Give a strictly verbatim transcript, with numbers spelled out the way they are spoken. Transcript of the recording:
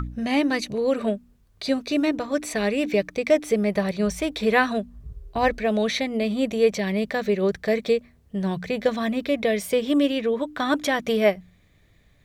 मैं मजबूर हूँ क्योंकि मैं बहुत सारी व्यक्तिगत जिम्मेदारियों से घिरा हूँ और प्रमोशन नहीं दिए जाने का विरोध करके नौकरी गंवाने के डर से ही मेरी रूह कांप जाती है।